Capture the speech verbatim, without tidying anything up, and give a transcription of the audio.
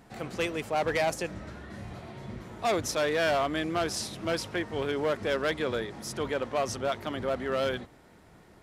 Completely flabbergasted? I would say, yeah. I mean, most, most people who work there regularly still get a buzz about coming to Abbey Road.